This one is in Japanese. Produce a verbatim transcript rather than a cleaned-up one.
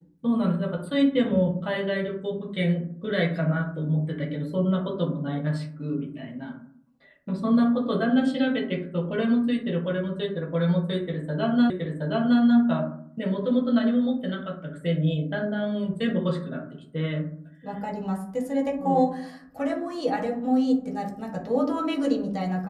そうなんです。だからついても海外旅行保険ぐらいかなと思ってたけど、そんなこともないらしく、みたいな。でもそんなことをだんだん調べていくと、これもついてる、これもついてる、これもついてるさ、だんだんついてるさ、だんだんなんか、ね、もともと何も持ってなかったくせに、だんだん全部欲しくなってきて、わかります。で、それでこう、これもいい、あれもいいってなると、なんか堂々巡りみたいな